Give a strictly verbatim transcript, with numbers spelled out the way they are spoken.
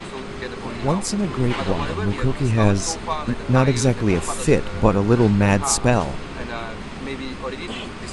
Once in a great while, Mukoki has, not exactly a fit, but a little mad spell.